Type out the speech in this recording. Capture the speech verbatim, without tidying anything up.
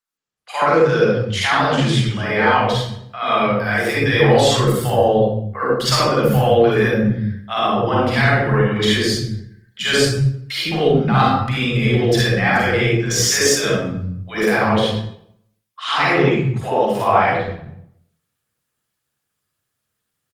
part of the challenges you lay out, uh, I think they all sort of fall, or some of them fall within uh, one category, which is just people not being able to navigate the system without highly qualified